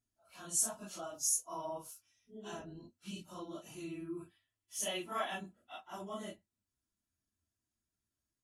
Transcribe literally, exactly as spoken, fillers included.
kind of supper clubs of mm. um, people who say, right, I'm, I want to